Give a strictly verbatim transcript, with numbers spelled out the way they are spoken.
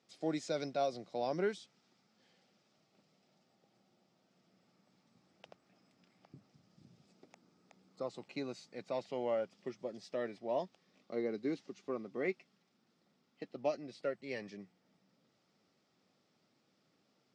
It's forty-seven thousand kilometers. It's also keyless. It's also uh, it's push button start as well. All you got to do is put your foot on the brake, hit the button to start the engine.